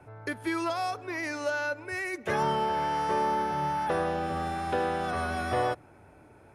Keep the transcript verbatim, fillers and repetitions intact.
If you love me, let me go.